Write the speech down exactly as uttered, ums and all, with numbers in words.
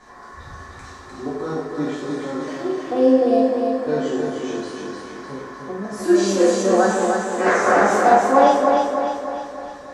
Ну-ка, ты что делаешь? Привет. Как же это существует? Существует.